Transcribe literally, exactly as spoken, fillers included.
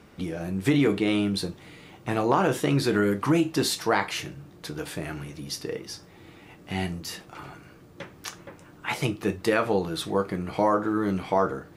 media and video games and, and a lot of things that are a great distraction to the family these days. And um, I think the devil is working harder and harder